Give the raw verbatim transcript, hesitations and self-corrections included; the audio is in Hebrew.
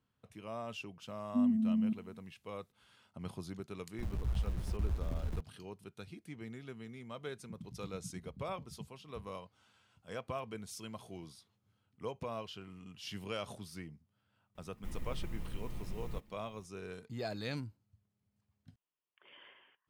עתירה שהוגשה מטעמך לבית המשפט המחוזי בתל אביב, בבקשה לפסול את הבחירות, ותהיתי ביני לביני, מה בעצם את רוצה להשיג? הפער בסופו של דבר היה פער בין עשרים אחוז, לא פער של שברי אחוזים. אז את מצפה שבבחירות חוזרות הפער הזה ייעלם?